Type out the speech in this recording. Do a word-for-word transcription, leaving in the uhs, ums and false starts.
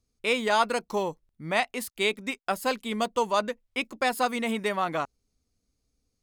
ਇਹ ਯਾਦ ਰੱਖੋ, ਮੈਂ ਇਸ ਕੇਕ ਦੀ ਅਸਲ ਕੀਮਤ ਤੋਂ ਵੱਧ ਇੱਕ ਪੈਸਾ ਵੀ ਨਹੀਂ ਦੇਵਾਂਗਾ!